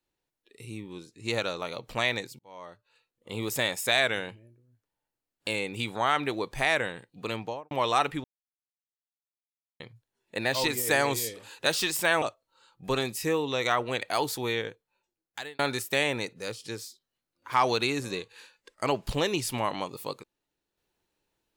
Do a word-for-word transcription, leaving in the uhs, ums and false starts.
he was he had a like a planets bar, and he was saying Saturn, and he rhymed it with pattern. But in Baltimore, a lot of people, and that oh, shit yeah, sounds yeah, yeah. that shit sound. But until like I went elsewhere, I didn't understand it. That's just how it is there. I know plenty smart motherfuckers.